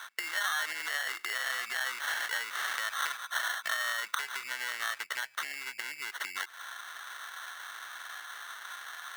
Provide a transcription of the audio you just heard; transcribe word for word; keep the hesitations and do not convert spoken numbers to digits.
Yeah, I mean, uh, uh, guys, guys, uh, Chris is not doing that. It's not too dangerous.